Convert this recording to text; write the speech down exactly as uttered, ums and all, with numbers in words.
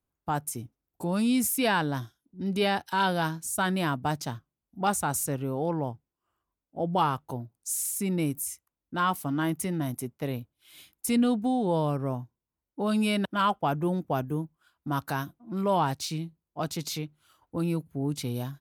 Party ka onye isi ala ndị agha Sani Abacha gbasasịrị ụlọ ọgbakọ Sineti n'afọ nineteen ninety-three, Tinubu ghọrọ onye na-akwado nkwado maka nlọghachi ọchịchị onye kwuo uche ya.